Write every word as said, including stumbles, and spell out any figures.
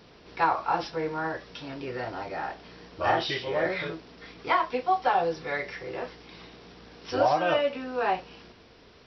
got us way more candy than I got last year. People liked it. Yeah, people thought it was very creative. So that's what I do. I